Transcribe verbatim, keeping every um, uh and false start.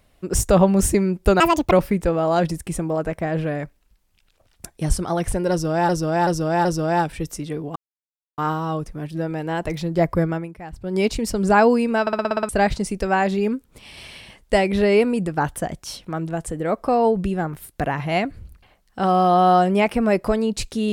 z toho musím to nazvať, že profitovala. Vždycky som bola taká, že ja som Alexandra Zoja, Zoja, Zoja, Zoja. Všetci, že wow. Wow, ty máš dve mená, takže ďakujem, maminka. Aspoň niečím som zaujímavá, strašne si to vážim. Takže je mi dvadsať. Mám dvadsať rokov, bývam v Prahe. Uh, nejaké moje koníčky